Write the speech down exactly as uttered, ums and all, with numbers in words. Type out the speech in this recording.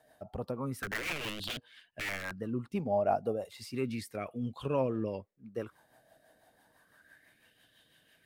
protagonista della news eh, dell'ultima ora, dove ci si registra un crollo del